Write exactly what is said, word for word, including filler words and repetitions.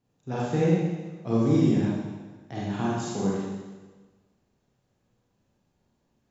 Lafay, Aurelia, and Hansford.